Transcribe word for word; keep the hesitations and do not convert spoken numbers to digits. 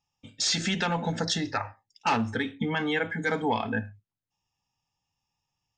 Si fidano con facilità, altri in maniera più graduale.